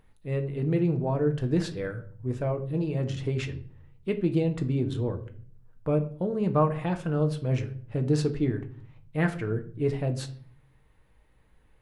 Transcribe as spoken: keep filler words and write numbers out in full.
and admitting water to this air without any agitation, it began to be absorbed. But only about half an ounce measure had disappeared after it had